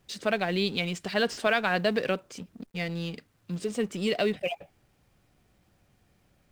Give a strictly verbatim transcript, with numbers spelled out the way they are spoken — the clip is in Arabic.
مش هتفرج عليه، يعني استحالة اتفرج على ده بإرادتي. يعني مسلسل تقيل قوي بصراحة.